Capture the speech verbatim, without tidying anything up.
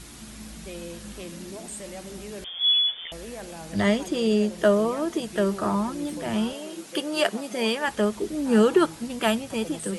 Đấy thì tớ thì tớ có những cái kinh nghiệm như thế và tớ cũng nhớ được những cái như thế thì tớ